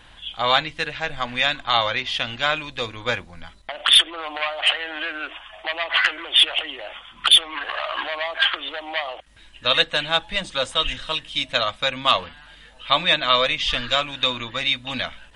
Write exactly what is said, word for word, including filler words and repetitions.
ئەوانی تر هەر هەمویان ئاوەرەی شنگال و دەوروبەر بوونە. قسم من الرايحين للمناطق المسيحية قسم مناطق الزمار. دەڵێت تەنها پێنج لە سەدی خەڵکی تەرافەر ماون، هەمویان ئاوەرەی شنگال و دەوروبەری بوونە.